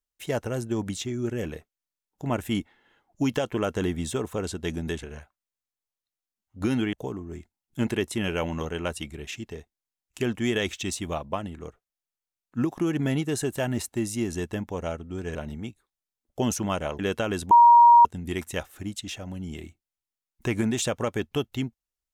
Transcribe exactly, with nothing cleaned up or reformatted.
fii atras de obiceiuri rele, cum ar fi uitatul la televizor fără să te gândești rea, gânduri alcoolului, întreținerea unor relații greșite, cheltuirea excesivă a banilor, lucruri menite să-ți anestezieze temporar durerea la nimic, consumarea alcoolului tale zbărat în direcția fricii și a mâniei. Te gândești aproape tot timpul